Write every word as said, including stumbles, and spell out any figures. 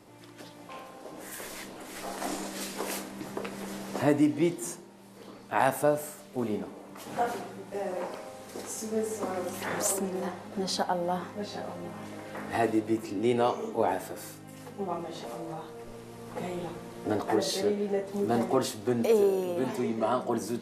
هذه بيت عفاف ولينا. بسم الله ما شاء الله ما شاء الله. هذه بيت لينا وعفاف. ما شاء الله هايله. ما نقولش ما نقولش بنت إيه. بنت ويما، نقول زوج